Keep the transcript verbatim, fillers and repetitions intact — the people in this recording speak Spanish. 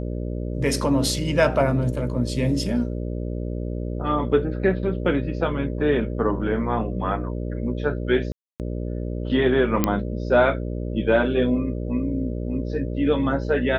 desconocida para nuestra conciencia? Ah, pues es que eso es precisamente el problema humano, que muchas veces quiere romantizar y darle un, un, un sentido más allá